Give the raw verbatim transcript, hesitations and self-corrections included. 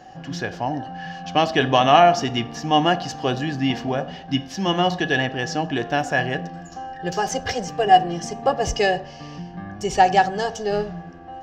tout s'effondre. Je pense que le bonheur, c'est des petits moments qui se produisent des fois, des petits moments où tu as l'impression que le temps s'arrête. Le passé prédit pas l'avenir. C'est pas parce que t'es sa garnotte, là,